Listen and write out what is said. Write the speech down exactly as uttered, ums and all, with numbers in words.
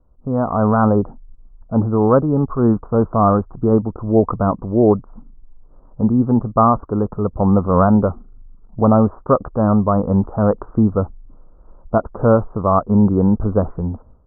Here I rallied, and had already improved so far as to be able to walk about the wards, and even to bask a little upon the verandah, when I was struck down by enteric fever, that curse of our Indian possessions.